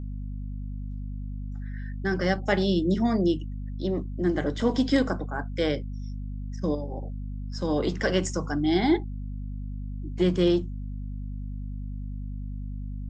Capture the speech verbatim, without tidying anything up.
なんかやっぱり日本に、なんだろう、長期休暇とかあって、そう、そう、いっかげつとかね、出てい